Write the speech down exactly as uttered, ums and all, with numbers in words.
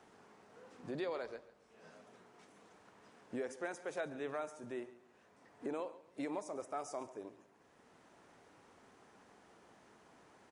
Did you hear what I said? You experience special deliverance today. You know, you must understand something.